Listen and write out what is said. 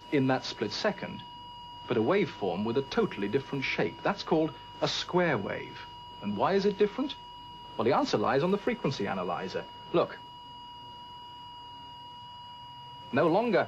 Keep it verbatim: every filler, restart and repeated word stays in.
in that split second, but a waveform with a totally different shape. That's called a square wave. And why is it different? Well, the answer lies on the frequency analyzer. Look. No longer